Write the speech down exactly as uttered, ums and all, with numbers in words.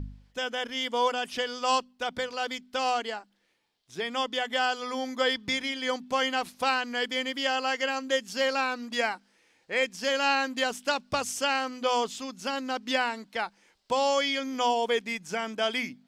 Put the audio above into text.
d'arrivo, ora c'è lotta per la vittoria. Zenobia Gallo lungo i birilli un po' in affanno e viene via la Grande Zelandia. E Zelandia sta passando su Zanna Bianca, poi il nove di Zandalì.